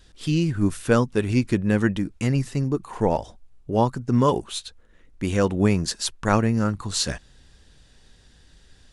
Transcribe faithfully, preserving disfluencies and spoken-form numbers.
He who felt that he could never do anything but crawl, walk at the most, beheld wings sprouting on Cosette.